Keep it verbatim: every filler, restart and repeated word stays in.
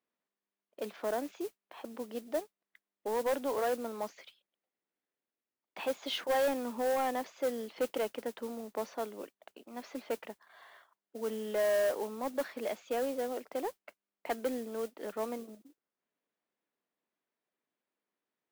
الفرنسي بحبه جدا، وهو برضو قريب من المصري، تحس شوية ان هو نفس الفكرة كده، توم وبصل وال... نفس الفكرة. وال... والمطبخ الاسيوي زي ما قلت لك، بحب النود الرامن.